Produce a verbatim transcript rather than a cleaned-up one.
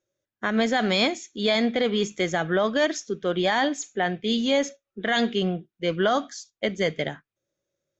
A més a més, hi ha entrevistes a bloguers, tutorials, plantilles, rànquing de blogs, etcètera.